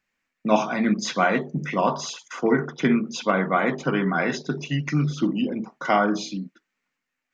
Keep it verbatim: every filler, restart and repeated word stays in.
Nach einem zweiten Platz folgten zwei weitere Meistertitel sowie ein Pokalsieg.